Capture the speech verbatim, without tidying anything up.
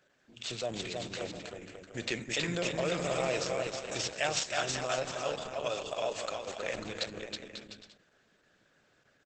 zusammenlegen können. Mit dem Ende eurer Reise ist erst einmal auch eure Aufgabe beendet.